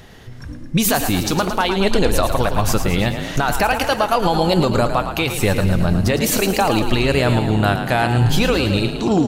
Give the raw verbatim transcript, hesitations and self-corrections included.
Bisa sih, cuman payungnya itu nggak bisa overlap maksudnya ya. Nah sekarang kita bakal ngomongin beberapa case ya teman-teman. Jadi seringkali player yang menggunakan hero ini itu